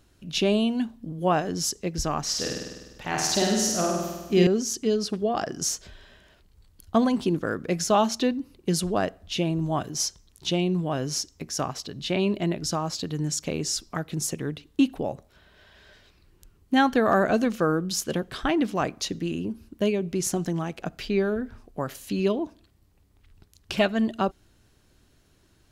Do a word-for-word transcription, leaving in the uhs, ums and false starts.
Jane was exhausted. Past tense of is is was. A linking verb. Exhausted is what Jane was. Jane was exhausted. Jane and exhausted in this case are considered equal. Now there are other verbs that are kind of like to be. They would be something like appear or feel. Kevin up